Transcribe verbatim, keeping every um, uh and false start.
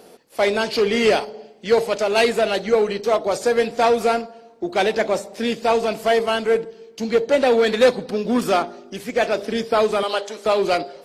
financial year, hiyo fertilizer najua ulitoa kwa seven thousand ukaleta kwa three thousand five hundred. Tungependa uendelee kupunguza ifika hata three thousand ama two thousand